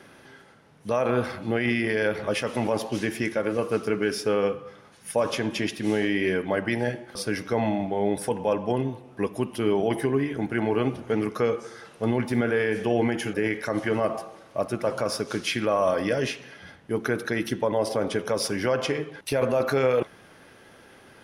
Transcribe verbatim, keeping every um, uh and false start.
Dar noi, așa cum v-am spus de fiecare dată, trebuie să facem ce știm noi mai bine, să jucăm un fotbal bun, plăcut ochiului, în primul rând, pentru că în ultimele două meciuri de campionat, atât acasă cât și la Iași, eu cred că echipa noastră a încercat să joace, chiar dacă